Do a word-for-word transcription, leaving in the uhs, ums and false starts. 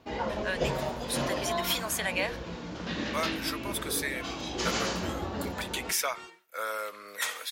Euh, des grands groupes sont accusés de financer la guerre. Bah, je pense que c'est un peu plus compliqué que ça. Euh,